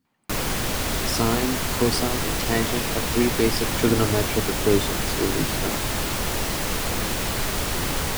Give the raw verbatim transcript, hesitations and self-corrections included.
Sine, cosine, and tangent are three basic trigonometric equations we will use now.